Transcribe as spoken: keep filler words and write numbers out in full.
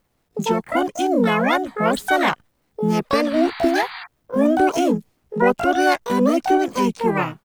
ᱡᱚᱠᱷᱚᱱ ᱤᱧ ᱱᱟᱣᱟᱱ ᱦᱚᱲ ᱥᱟᱞᱟᱜ ᱧᱮᱯᱮᱞ ᱦᱩᱭᱩᱜ ᱛᱤᱧᱟᱹ ᱩᱱᱫᱚ ᱤᱧ ᱵᱚᱛᱚᱨ ᱨᱮᱭᱟᱜ ᱟᱹᱱᱟᱹᱭᱠᱟᱹᱣᱤᱧ ᱟᱹᱭᱠᱟᱹᱣᱟ ᱾